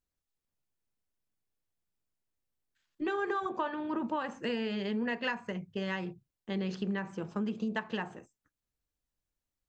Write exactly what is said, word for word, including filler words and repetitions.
No, no, con un grupo es, eh, en una clase que hay en el gimnasio, son distintas clases.